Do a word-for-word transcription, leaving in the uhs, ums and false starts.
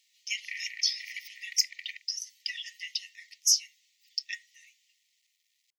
Derivative Finanzprodukte sind gehandelte Aktien und Anleihen.